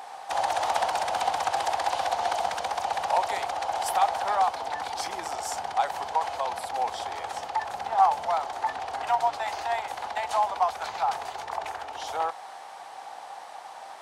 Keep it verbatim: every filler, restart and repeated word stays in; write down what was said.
Okay, start her up. Jesus, I forgot how small she is. Yeah, well, you know what they say? It ain't all about the size. Sure.